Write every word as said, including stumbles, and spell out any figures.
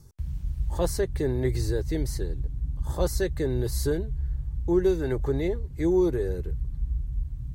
Xas akken negza timsal, xas akken nessen ula d nekkni i wurar.